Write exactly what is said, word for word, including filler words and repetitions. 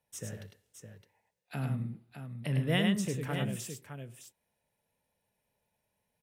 said, said, um, um, and, and then, then to kind of, to kind of